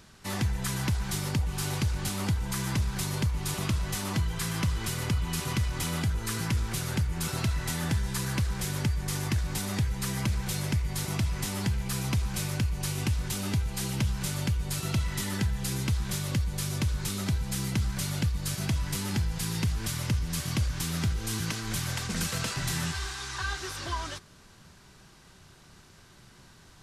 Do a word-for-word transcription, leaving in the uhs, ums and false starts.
I just wanna